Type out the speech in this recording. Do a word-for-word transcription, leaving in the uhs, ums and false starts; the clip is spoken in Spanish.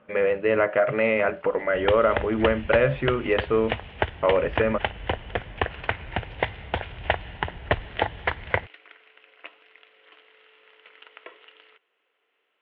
me vende la carne al por mayor a muy buen precio y eso favorece más.